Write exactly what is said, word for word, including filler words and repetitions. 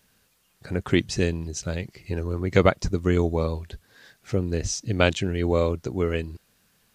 kind of creeps in. It's like, you know, when we go back to the real world from this imaginary world that we're in,